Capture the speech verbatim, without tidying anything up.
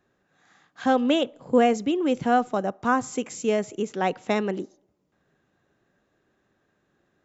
Her maid, who has been with her for the past six years, is like family.